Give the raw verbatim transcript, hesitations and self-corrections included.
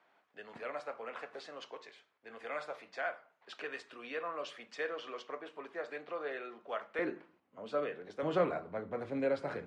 Denunciaron hasta poner G P S en los coches. Denunciaron hasta fichar. Es que destruyeron los ficheros los propios policías dentro del cuartel. Vamos a ver, ¿de qué estamos hablando para, para defender a esta gente?